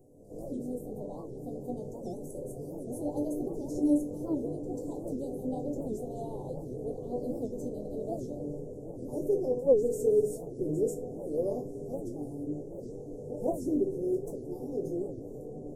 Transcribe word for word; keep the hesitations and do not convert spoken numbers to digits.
I think our purpose is, in this era of time, helps them to create technology